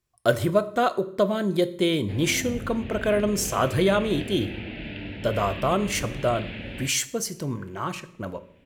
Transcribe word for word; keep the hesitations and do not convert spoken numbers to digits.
अधिवक्ता उक्तवान् यत् ते निःशुल्कं प्रकरणं साधयामि इति, तदा तान् शब्दान् विश्वसितुं नाशक्नवम्।